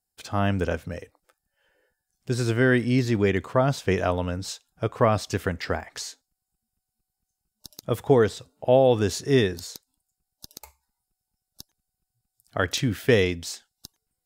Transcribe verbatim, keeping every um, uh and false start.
time that I've made. This is a very easy way to crossfade elements across different tracks. Of course, all this is are two fades